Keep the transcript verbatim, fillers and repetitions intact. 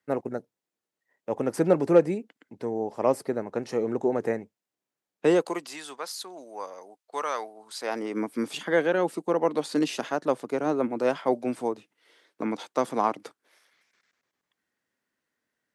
إحنا لو كنا لو كنا كسبنا البطولة دي، أنتم خلاص كده ما كانش هيقوم لكم قومة تاني. هي كورة زيزو بس و والكورة وس يعني ما ف ما فيش حاجة غيرها، وفي كورة برضه حسين الشحات لو فاكرها لمّا ضيّعها والجون فاضي، لمّا تحطها في العارضة.